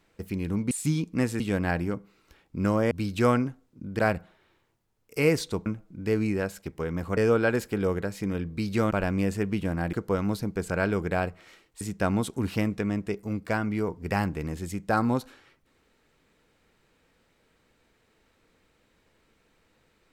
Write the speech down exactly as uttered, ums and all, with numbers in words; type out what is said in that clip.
definir un sí billonario no es billón de dar esto de vidas que puede mejorar de dólares que logra, sino el billón para mí es el billonario que podemos empezar a lograr. Necesitamos urgentemente un cambio grande, necesitamos